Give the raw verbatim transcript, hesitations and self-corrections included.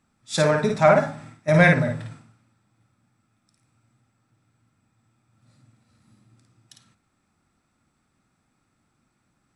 seventy-third Amendment.